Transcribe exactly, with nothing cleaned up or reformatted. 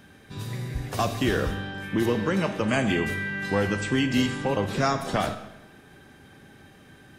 Up here, we will bring up the menu, where the three D photo CapCut.